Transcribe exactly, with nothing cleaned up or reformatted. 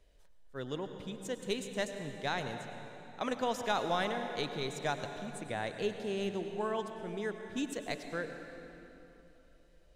For a little pizza taste test and guidance, I'm going to call Scott Weiner, aka Scott the Pizza Guy, aka the world's premier pizza expert,